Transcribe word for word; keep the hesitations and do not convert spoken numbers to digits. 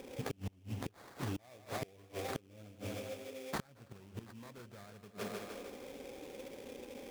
Tragically, his mother died of a